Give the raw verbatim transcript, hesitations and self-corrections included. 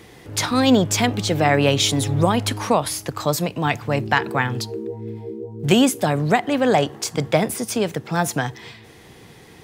Tiny temperature variations right across the cosmic microwave background. These directly relate to the density of the plasma